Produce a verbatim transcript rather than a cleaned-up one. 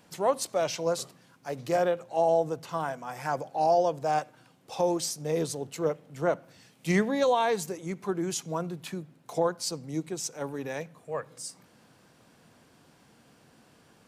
Throat specialist, I get it all the time. I have all of that post-nasal drip, drip. Do you realize that you produce one to two quarts of mucus every day? Quarts?